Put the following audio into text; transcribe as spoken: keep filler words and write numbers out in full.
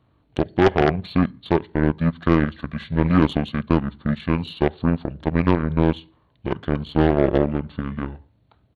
Doctor Hum said such palliative care is traditionally associated with patients suffering from terminal illness like cancer or organ failure.